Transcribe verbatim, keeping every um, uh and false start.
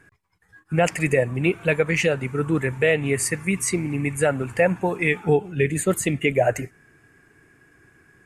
In altri termini, la capacità di produrre beni e servizi minimizzando il tempo e o le risorse impiegati.